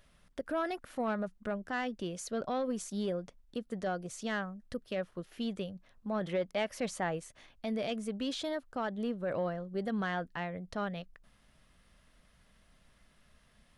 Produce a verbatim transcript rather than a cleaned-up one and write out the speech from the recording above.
The chronic form of bronchitis will always yield, if the dog is young, to careful feeding, moderate exercise, and the exhibition of cod liver oil with a mild iron tonic.